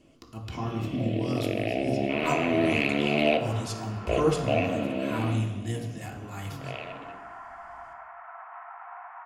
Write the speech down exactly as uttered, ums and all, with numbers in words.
a part of who he was, but his outlook on his own personal life and how he lived that life.